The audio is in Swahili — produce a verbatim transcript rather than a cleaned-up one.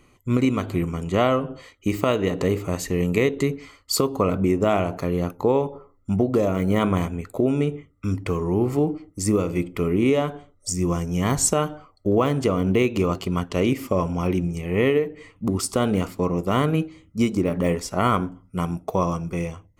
Mlima Kilimanjaro, hifadhi ya taifa ya Serengeti, soko la bidhaa la Kariakoo, mbuga ya wanyama ya Mikumi, mto Ruvu, ziwa Victoria, ziwa Nyasa, uwanja wa ndege wa kimataifa wa Mwalimu Nyerere, bustani ya Forodhani, jiji la Dar es Salaam na mkoa wa Mbeya.